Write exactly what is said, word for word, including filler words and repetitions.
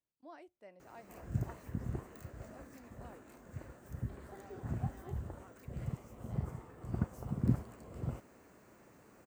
Mua itteeni se aiheuttaa ahdistusta. Onko se nyt laitettu?